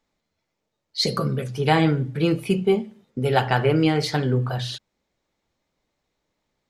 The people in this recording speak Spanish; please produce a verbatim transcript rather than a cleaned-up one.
Se convertirá en príncipe de la Academia de San Lucas.